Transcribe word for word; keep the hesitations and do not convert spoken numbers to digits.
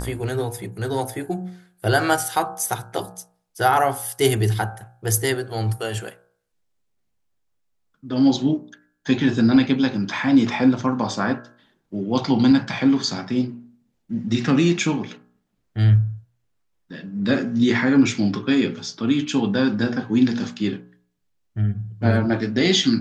فيكم نضغط فيكم نضغط فيكم، فلما تتحط تحت الضغط تعرف تهبط حتى، بس تهبط بمنطقية شوية. ده مظبوط. فكرة إن أنا أجيب لك امتحان يتحل في أربع ساعات وأطلب منك تحله في ساعتين، دي طريقة شغل. امم. ده دي حاجة مش منطقية، بس طريقة شغل، ده ده تكوين لتفكيرك. امم. فما تتضايقش من